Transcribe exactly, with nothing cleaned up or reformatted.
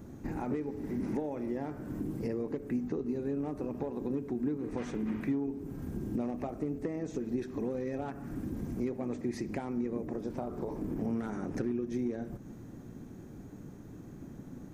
Avevo voglia e avevo capito di avere un altro rapporto con il pubblico che fosse più da una parte intenso, il disco lo era. Io quando scrissi Cambi avevo progettato una trilogia